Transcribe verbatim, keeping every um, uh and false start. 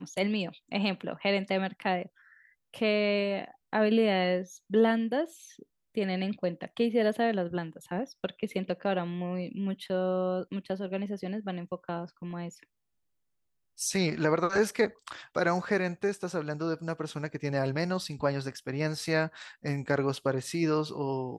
no sé, el mío, ejemplo, gerente de mercadeo, ¿qué habilidades blandas tienen en cuenta? Quisiera saber las blandas, ¿sabes? Porque siento que ahora muy, mucho, muchas organizaciones van enfocadas como a eso. Sí, la verdad es que para un gerente estás hablando de una persona que tiene al menos cinco años de experiencia en cargos parecidos o